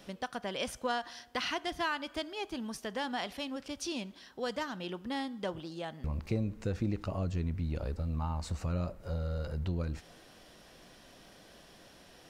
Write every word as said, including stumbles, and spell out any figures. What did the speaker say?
منطقة الإسكوا تحدث عن التنمية المستدامة ألفين وثلاثين ودعم لبنان دوليا. كانت في لقاءات جانبية أيضا مع سفراء الدول.